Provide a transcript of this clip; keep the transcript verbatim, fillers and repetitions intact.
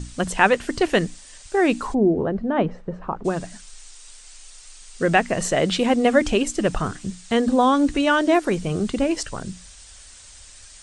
Let's have it for tiffin. Very cool and nice this hot weather." Rebecca said she had never tasted a pine, and longed beyond everything to taste one.